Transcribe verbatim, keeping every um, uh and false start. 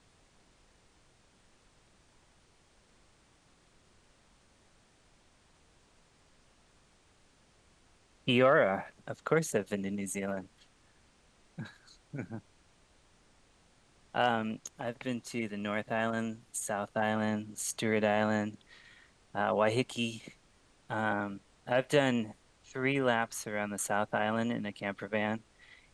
Eora, of course I've been to New Zealand. Um, I've been to the North Island, South Island, Stewart Island, uh, Waiheke. Um, I've done three laps around the South Island in a camper van,